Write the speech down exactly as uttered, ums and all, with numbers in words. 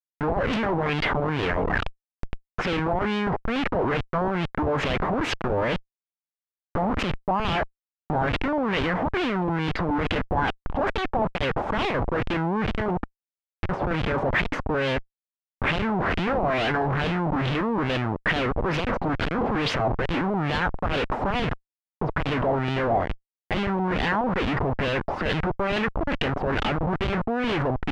What is your way to real? The more you frequently go towards a horse boy, don't you quiet, or do it your way to make it quiet. What people say, fair, but you do this way to the high school. How do you feel and how do you and how what was that for you for yourself, but you not quite fair. It's you go near on. And you out that you compare certain people and questions on unbelievable